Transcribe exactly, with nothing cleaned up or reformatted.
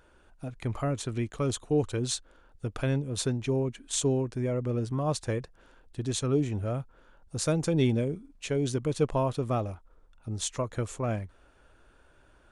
At comparatively close quarters, the pennant of Saint George soared to the Arabella's masthead. To disillusion her, the Santo Nino chose the better part of valour, and struck her flag.